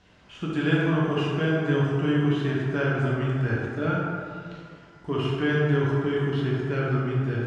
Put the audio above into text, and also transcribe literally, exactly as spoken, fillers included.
στο τηλέφωνο είκοσι πέντε οκτώ είκοσι επτά εβδομήντα επτά, είκοσι πέντε οκτώ είκοσι επτά εβδομήντα επτά.